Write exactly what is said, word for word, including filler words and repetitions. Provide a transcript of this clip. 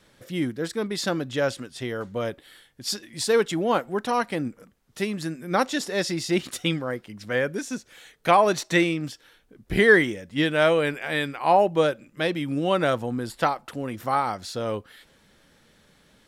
A few. There's going to be some adjustments here, but it's, you say what you want. We're talking teams, in not just S E C team rankings, man. This is college teams, period, you know, and, and all but maybe one of them is top twenty-five. So